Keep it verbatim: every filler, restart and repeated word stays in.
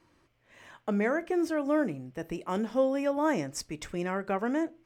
Americans are learning that the unholy alliance between our government